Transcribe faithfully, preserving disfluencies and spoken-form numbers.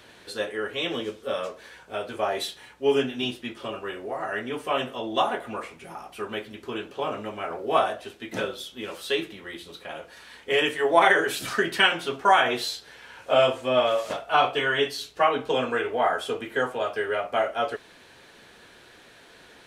that air handling uh, uh, device, well then it needs to be plenum rated wire, and you'll find a lot of commercial jobs are making you put in plenum no matter what, just because, you know, safety reasons kind of. And if your wire is three times the price of uh, out there, it's probably plenum rated wire, so be careful out there out, out there.